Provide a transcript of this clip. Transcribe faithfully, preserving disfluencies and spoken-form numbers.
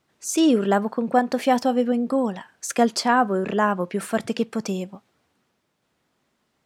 Sì, urlavo con quanto fiato avevo in gola, scalciavo e urlavo più forte che potevo.